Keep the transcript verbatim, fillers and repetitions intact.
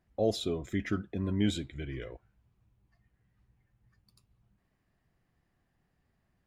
Also featured in the music video.